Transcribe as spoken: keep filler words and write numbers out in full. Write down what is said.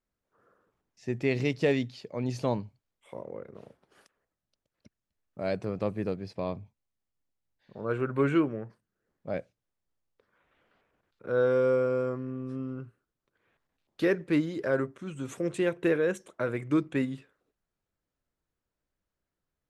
C'était Reykjavik, en Islande. Oh ouais, non. Ouais, tant tant pis, tant pis, c'est pas grave. On a joué le beau jeu au moins. Ouais. Euh, Quel pays a le plus de frontières terrestres avec d'autres pays?